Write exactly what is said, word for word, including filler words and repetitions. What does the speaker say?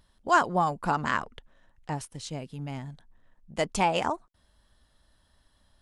"What won't come out?" asked the Shaggy Man. "The tail?"